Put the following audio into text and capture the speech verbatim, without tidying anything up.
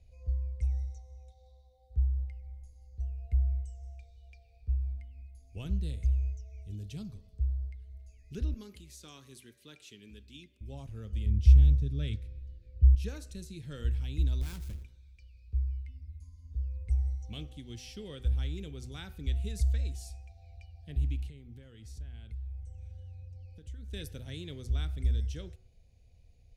One day, in the jungle, Little Monkey saw his reflection in the deep water of the enchanted lake, just as he heard Hyena laughing. Monkey was sure that Hyena was laughing at his face, and he became very sad. The truth is that Hyena was laughing at a joke